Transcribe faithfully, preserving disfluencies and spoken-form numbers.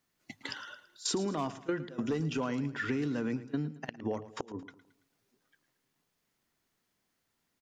Soon after Devlin joined Ray Levington at Watford.